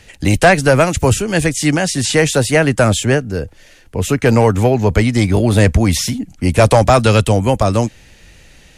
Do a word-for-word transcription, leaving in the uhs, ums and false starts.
Les taxes de vente, je suis pas sûr, mais effectivement, si le siège social est en Suède, pas sûr que Nordvolt va payer des gros impôts ici. Et quand on parle de retombées, on parle donc